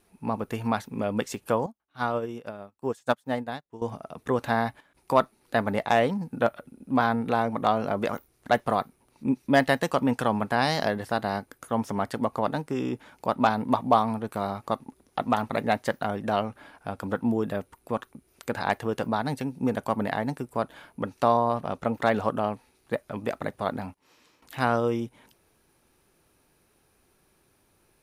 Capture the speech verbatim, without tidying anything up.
មកប្រទេសមិចស៊ីកូហើយគួរស្ដាប់ស្ញែងដែរព្រោះព្រោះថាគាត់តែម្នាក់ឯងបានឡើងមកដល់វគ្គផ្ដាច់ប្រត់មែនតែទៅគាត់មានក្រុមប៉ុន្តែដោយសារតែក្រុមសមាជិករបស់គាត់ហ្នឹងគឺគាត់បានបោះបង់ឬក៏គាត់អត់បានបដិញ្ញាចិត្តឲ្យដល់កម្រិតមួយដែលគាត់គាត់ថាអាចធ្វើទៅបានហ្នឹងអញ្ចឹងមានតែគាត់ម្នាក់ឯងហ្នឹងគឺគាត់បន្តប្រឹងប្រែងរហូតដល់វគ្គផ្ដាច់ប្រត់ហ្នឹងហើយ